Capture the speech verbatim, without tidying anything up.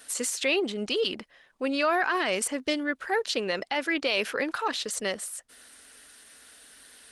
'Tis strange indeed, when your eyes have been reproaching them every day for incautiousness.